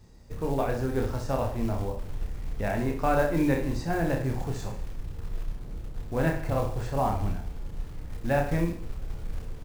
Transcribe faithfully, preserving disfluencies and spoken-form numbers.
يذكر الله عز وجل خسر فيما هو، يعني قال إن الإنسان لفي خسر ونكر الخسران هنا، لكن